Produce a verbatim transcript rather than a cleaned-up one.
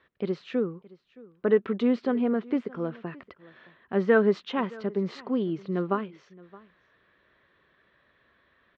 it is true, but it produced on him a physical effect, as though his chest had been squeezed in a vice.